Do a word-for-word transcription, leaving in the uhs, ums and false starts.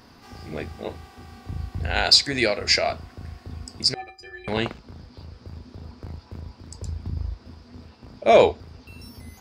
I'm like, well, ah, screw the auto shot. He's not up there anyway. Oh.